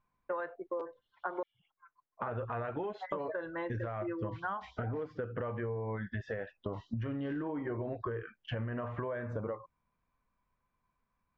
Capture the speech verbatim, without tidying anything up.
è tipo agosto. Ad, ad agosto, il mese esatto, più, no? Agosto è proprio il deserto. Giugno e luglio comunque c'è meno affluenza, però